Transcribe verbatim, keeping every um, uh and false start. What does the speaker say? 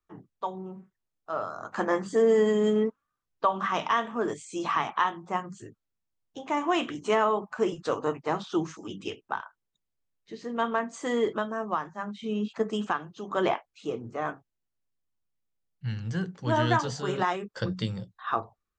东呃，可能是东海岸或者西海岸这样子，应该会比较可以走的比较舒服一点吧。就是慢慢吃，慢慢晚上去一个地方住个两天这样。嗯，这我觉得这要让回是来，我肯定的。好